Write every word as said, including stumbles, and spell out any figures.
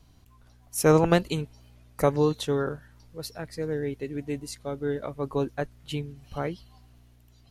Settlement in Caboolture was accelerated with the discovery of gold at Gympie.